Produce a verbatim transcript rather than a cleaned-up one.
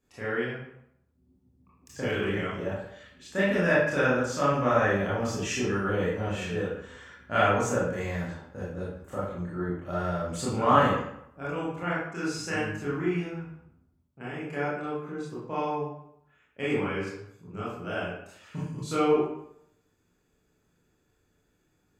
Terrier? There you go. Yeah. Just think of that uh, that song by, I want to say Sugar Ray. Oh, shit. Uh, what's that band? That, that fucking group? Um, Sublime. I don't practice Santeria. I ain't got no crystal ball. Anyways, enough of that. So,